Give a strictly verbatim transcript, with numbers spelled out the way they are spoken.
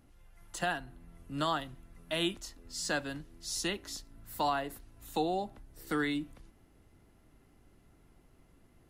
ten, nine, eight, seven, six, five, four, three,